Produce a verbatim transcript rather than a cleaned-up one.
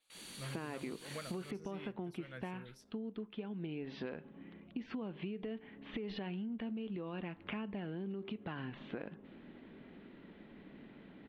Sábio, você possa conquistar tudo o que almeja e sua vida seja ainda melhor a cada ano que passa.